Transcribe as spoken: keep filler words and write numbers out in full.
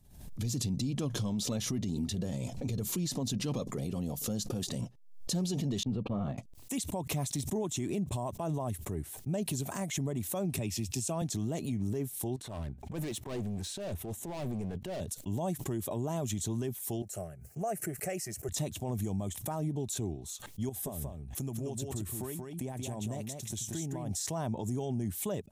Visit Indeed.com slash redeem today and get a free sponsored job upgrade on your first posting. Terms and conditions apply. This podcast is brought to you in part by LifeProof, makers of action-ready phone cases designed to let you live full-time. Whether it's braving the surf or thriving in the dirt, LifeProof allows you to live full-time. LifeProof cases protect one of your most valuable tools, your phone. phone. From the, From waterproof, the waterproof free, free, the Agile, the Agile Next, Next, the Streamline Slam or the all-new Flip,